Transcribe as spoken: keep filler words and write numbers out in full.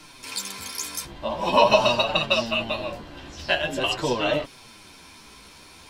Oh. That's, That's awesome. Cool, right?